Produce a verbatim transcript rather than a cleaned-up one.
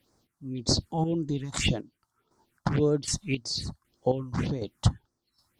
its own direction, towards its own fate.